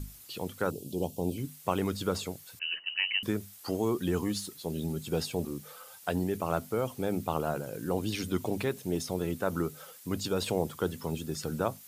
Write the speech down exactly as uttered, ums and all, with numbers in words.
en tout cas de leur point de vue, par les motivations. Pour eux, les Russes sont d'une motivation de, animée par la peur, même par la, la, l'envie juste de conquête, mais sans véritable motivation, en tout cas du point de vue des soldats.